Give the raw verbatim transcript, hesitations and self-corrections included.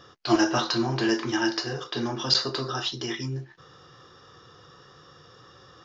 Dans l'appartement de l'admirateur, de nombreuses photographies d'Erin